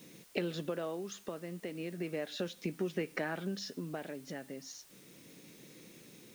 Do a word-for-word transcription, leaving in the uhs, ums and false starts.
Els brous poden tenir diversos tipus de carns barrejades.